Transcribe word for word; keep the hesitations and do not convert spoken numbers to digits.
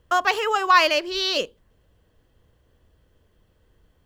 เออไปให้ไวๆเลยพี่